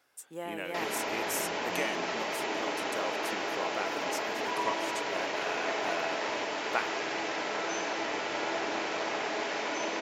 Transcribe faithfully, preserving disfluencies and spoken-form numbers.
Yeah, you know, yeah. it's, it's again not to, not to delve too far back into the crushed uh, uh, back.